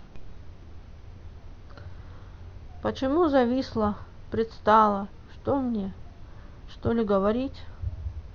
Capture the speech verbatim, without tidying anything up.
почему зависла предстала что мне что ли говорить